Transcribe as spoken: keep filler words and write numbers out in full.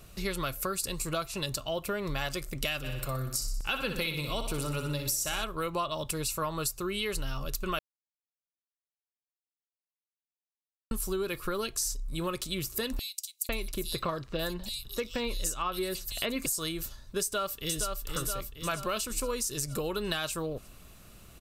Here's my first introduction into altering Magic the Gathering cards. I've been painting altars under the name Sad Robot Altars for almost three years now. It's been my fluid acrylics. You want to use thin paint, paint to keep the card thin. Thick paint is obvious, and you can sleeve. This stuff is stuff perfect. Is, my brush of choice is Golden Natural